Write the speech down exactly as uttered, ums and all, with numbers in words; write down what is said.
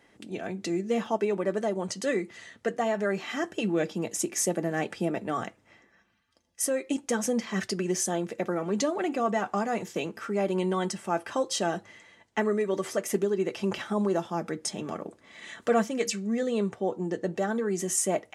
you know, do their hobby or whatever they want to do, but they are very happy working at six, seven and eight p.m. at night. So it doesn't have to be the same for everyone. We don't want to go about, I don't think, creating a nine to five culture and remove all the flexibility that can come with a hybrid team model. But I think it's really important that the boundaries are set